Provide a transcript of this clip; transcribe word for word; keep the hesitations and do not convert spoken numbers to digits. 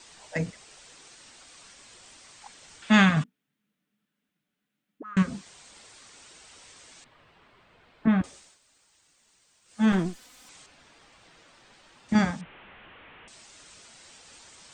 はい。うん。うん。うん。うん。うん。